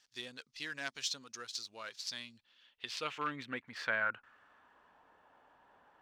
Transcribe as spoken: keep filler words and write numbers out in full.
Then Pir Napishtim addressed his wife, saying, "His sufferings make me sad."